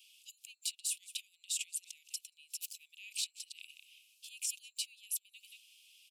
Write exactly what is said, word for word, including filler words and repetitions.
one thing to disrupt how industries adapt to the needs of climate action today. He explained to Yasmina